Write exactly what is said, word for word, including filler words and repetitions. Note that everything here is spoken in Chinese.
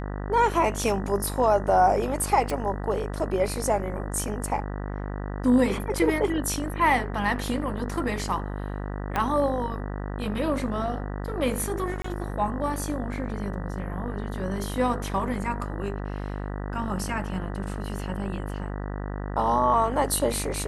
那还挺不错的，因为菜这么贵，特别是像这种青菜。对，这边这个青菜本来品种就特别少，然后也没有什么，就每次都是黄瓜、西红柿这些东西，然后我就觉得需要调整一下口味。刚好夏天了，就出去采采野菜。哦，那确实是。